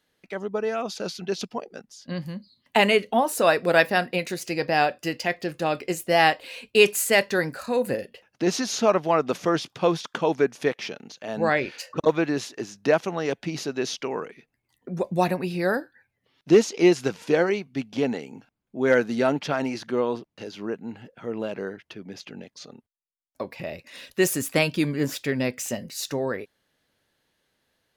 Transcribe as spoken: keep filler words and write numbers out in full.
everybody else has some disappointments. Mm-hmm. And it also, what I found interesting about Detective Dog is that it's set during COVID. This is sort of one of the first post-COVID fictions. And right. COVID is, is definitely a piece of this story. W- why don't we hear? This is the very beginning where the young Chinese girl has written her letter to Mister Nixon. Okay. This is Thank You, Mister Nixon story.